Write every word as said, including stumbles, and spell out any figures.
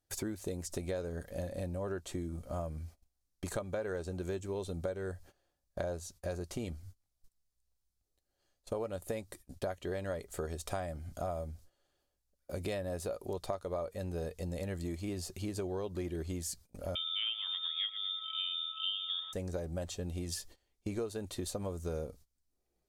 through things together in, in order to um, become better as individuals and better as as a team. So I want to thank Doctor Enright for his time. Um, again, as uh, we'll talk about in the in the interview, he's he's a world leader. He's uh, things I mentioned. He's he goes into some of the